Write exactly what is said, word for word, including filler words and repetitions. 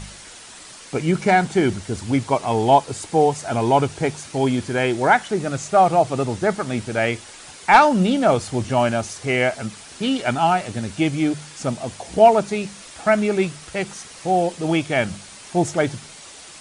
But you can too, because we've got a lot of sports and a lot of picks for you today. We're actually going to start off a little differently today. Al Ninos will join us here, and he and I are going to give you some quality Premier League picks for the weekend. Full slate of